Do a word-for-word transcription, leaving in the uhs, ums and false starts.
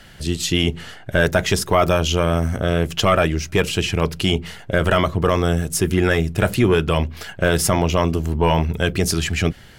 Dzieci. Tak się składa, że wczoraj już pierwsze środki w ramach obrony cywilnej trafiły do samorządów, bo pięćset osiemdziesiąt